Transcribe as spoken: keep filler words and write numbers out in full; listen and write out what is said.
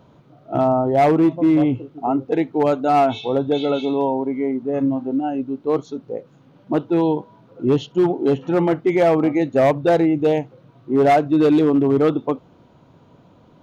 ಯಾವ ರೀತಿ ಆಂತರಿಕವಾದ ಒಳಜಗಳಗಳು ಅವರಿಗೆ ಇದೆ ಅನ್ನೋದನ್ನ ಇದು ತೋರಿಸುತ್ತೆ. ಮತ್ತು ಎಷ್ಟು ಎಷ್ಟರ ಮಟ್ಟಿಗೆ ಅವರಿಗೆ ಜವಾಬ್ದಾರಿ ಇದೆ ಈ ರಾಜ್ಯದಲ್ಲಿ ಒಂದು ವಿರೋಧ ಪಕ್ಷ